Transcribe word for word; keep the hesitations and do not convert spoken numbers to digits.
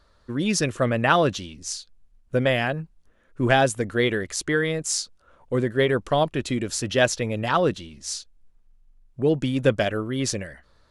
reason from analogies. The man who has the greater experience or the greater promptitude of suggesting analogies will be the better reasoner.